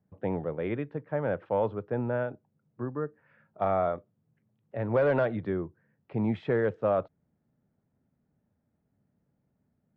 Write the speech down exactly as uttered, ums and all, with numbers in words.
something related to Kaiman that falls within that rubric? Uh, and whether or not you do, can you share your thoughts